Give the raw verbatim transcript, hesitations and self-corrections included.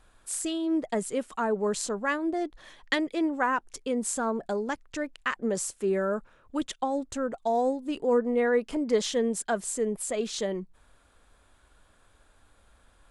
seemed as if I were surrounded and enwrapped in some electric atmosphere which altered all the ordinary conditions of sensation.